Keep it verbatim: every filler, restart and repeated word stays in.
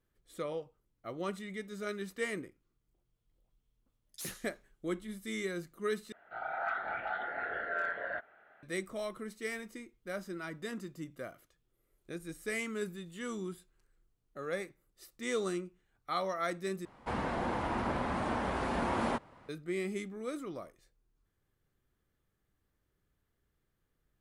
So I want you to get this understanding. What you see as Christian, they call Christianity, that's an identity theft. That's the same as the Jews, all right, stealing our identity as being Hebrew Israelites.